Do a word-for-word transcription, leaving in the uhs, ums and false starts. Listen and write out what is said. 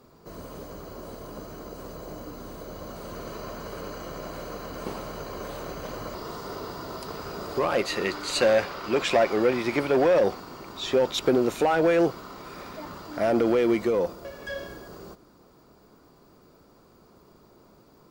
Right, it uh, looks like we're ready to give it a whirl. Short spin of the flywheel, and away we go.